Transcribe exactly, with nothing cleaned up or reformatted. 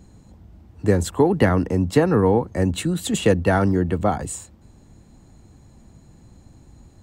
Then scroll down in General and choose to shut down your device.